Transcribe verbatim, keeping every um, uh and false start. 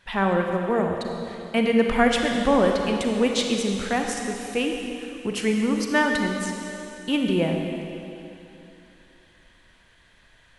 power of the world, and in the parchment bullet into which is impressed the faith which removes mountains, India.